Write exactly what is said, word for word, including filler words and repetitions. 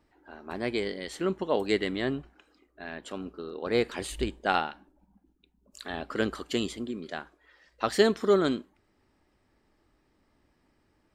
아, 만약에 슬럼프가 오게 되면 좀 그 오래 갈 수도 있다, 아, 그런 걱정이 생깁니다. 박세현 프로는